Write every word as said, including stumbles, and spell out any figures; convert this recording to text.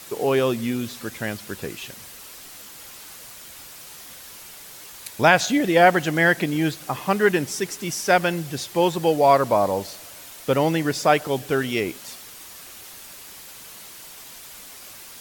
the oil used for transportation. Last year, the average American used one hundred sixty-seven disposable water bottles, but only recycled thirty-eight.